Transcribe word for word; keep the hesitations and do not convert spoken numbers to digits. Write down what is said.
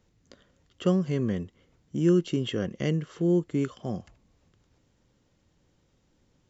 Chong Heman Yeo Shih Yun and Foo Kwee Horng